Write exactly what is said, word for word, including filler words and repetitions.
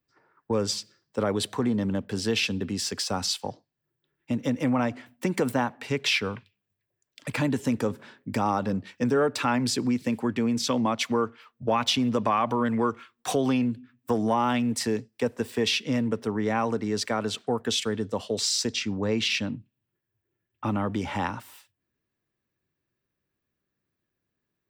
was that I was putting him in a position to be successful. And, and, and when I think of that picture, I kind of think of God. And, and there are times that we think we're doing so much. We're watching the bobber and we're pulling the line to get the fish in. But the reality is God has orchestrated the whole situation on our behalf.